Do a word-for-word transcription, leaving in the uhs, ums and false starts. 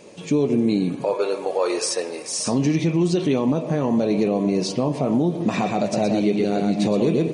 جرمی قابل مقایسه نیست. همونجوری که روز قیامت پیامبر گرامی اسلام فرمود محبت علی ابن ابی طالب